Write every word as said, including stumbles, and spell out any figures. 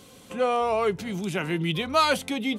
Oh, et puis vous avez mis des masques, dites